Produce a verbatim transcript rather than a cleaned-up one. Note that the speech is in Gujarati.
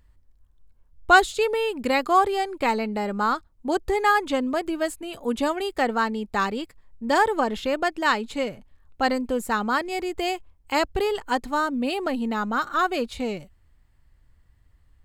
પશ્ચિમી ગ્રેગોરિયન કેલેન્ડરમાં બુદ્ધના જન્મદિવસની ઉજવણી કરવાની તારીખ દર વર્ષે બદલાય છે, પરંતુ સામાન્ય રીતે એપ્રિલ અથવા મે મહિનામાં આવે છે.